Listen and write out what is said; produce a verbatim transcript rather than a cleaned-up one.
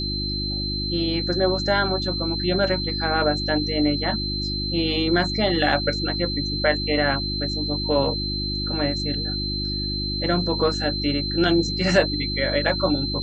y pues me gustaba mucho, como que yo me reflejaba bastante en ella, y más que en la personaje principal, que era pues un poco, ¿cómo decirlo? Era un poco satírica, no, ni siquiera satírica, era como un poco